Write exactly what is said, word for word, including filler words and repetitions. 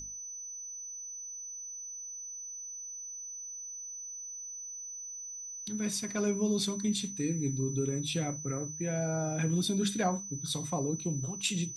Vai ser aquela evolução que a gente teve do- durante a própria Revolução Industrial. O pessoal falou que um monte de